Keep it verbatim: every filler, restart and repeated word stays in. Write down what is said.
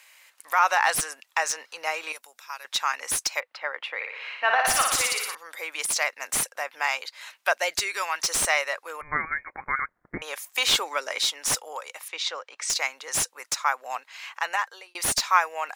rather as, a, as an inalienable part of China's ter- territory. Now, that's not too different from previous statements that they've made, but they do go on to say that we will any official relations or official exchanges with Taiwan, and that leaves Taiwan